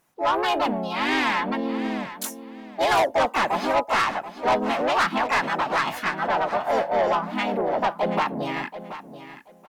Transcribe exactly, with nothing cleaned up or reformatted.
ว่าไม่แบบเนี้ยมันนี่เราโอกาสจะให้โอกาสแบบเราไม่ไม่อยากให้โอกาสมาแบบหลายครั้งแล้วแต่เราก็เออเออลองให้ดูว่าแบบเป็นแบบเนี้ยเป็นแบบเนี้ย